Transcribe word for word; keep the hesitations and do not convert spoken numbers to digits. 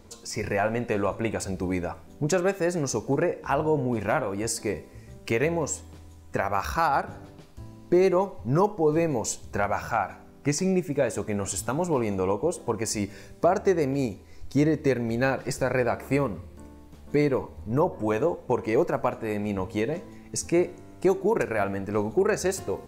si realmente lo aplicas en tu vida. Muchas veces nos ocurre algo muy raro y es que queremos trabajar, pero no podemos trabajar. ¿Qué significa eso? Que nos estamos volviendo locos, porque si parte de mí quiere terminar esta redacción, pero no puedo porque otra parte de mí no quiere, es que, ¿qué ocurre realmente? Lo que ocurre es esto.